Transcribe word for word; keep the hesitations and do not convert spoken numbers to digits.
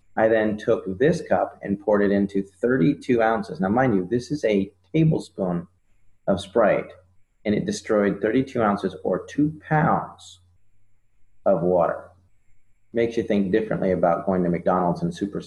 I then took this cup and poured it into thirty-two ounces. Now, mind you, this is a tablespoon of Sprite, and it destroyed thirty-two ounces or two pounds of water. Makes you think differently about going to McDonald's and Super